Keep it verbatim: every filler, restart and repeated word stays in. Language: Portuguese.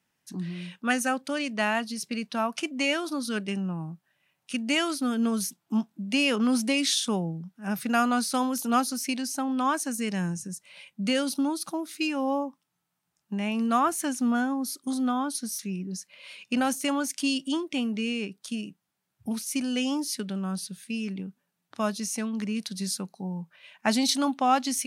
uhum. mas a autoridade espiritual que Deus nos ordenou, que Deus nos deu, nos deixou. Afinal, nós somos, nossos filhos são nossas heranças. Deus nos confiou, né, em nossas mãos os nossos filhos. E nós temos que entender que o silêncio do nosso filho pode ser um grito de socorro. A gente não pode se